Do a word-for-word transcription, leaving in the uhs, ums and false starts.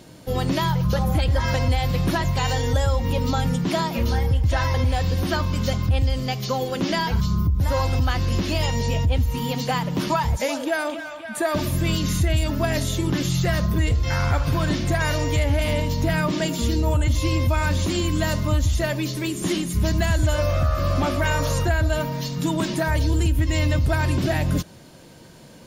Going up, but take a banana crush. Got a little get money gut. Drop another selfie, the internet going up. It's all in my D Ms, your M C M got a crush. Hey yo, Delphine saying West, you the shepherd. I put a dot on your head, Dalmatian on the Givenchy leather, Chevy three seats, vanilla. My rhyme stellar, do or die, you leave it in the body bag.